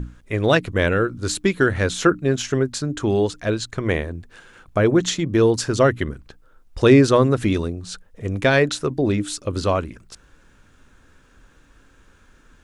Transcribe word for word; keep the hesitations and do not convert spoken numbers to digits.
In like manner, the speaker has certain instruments and tools at his command by which he builds his argument, plays on the feelings, and guides the beliefs of his audience.